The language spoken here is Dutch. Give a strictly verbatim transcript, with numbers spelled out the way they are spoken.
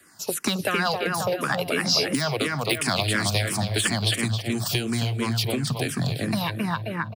Of kind daar wel in voorbereiding is. Ja, maar, ja, maar ik zou juist denken van beschermd kind veel meer, want je komt het even. En, ja, ja, ja.